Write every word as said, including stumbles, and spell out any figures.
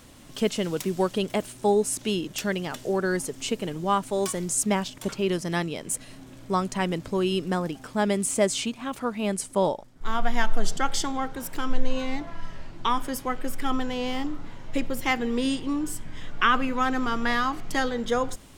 Kitchen would be working at full speed, churning out orders of chicken and waffles and smashed potatoes and onions. Longtime employee Melody Clemens says she'd have her hands full. I would have construction workers coming in, office workers coming in, people's having meetings. I'll be running my mouth, telling jokes.